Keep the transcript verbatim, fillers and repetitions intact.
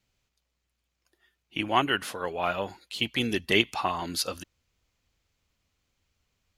He wandered for a while, keeping the date palms of the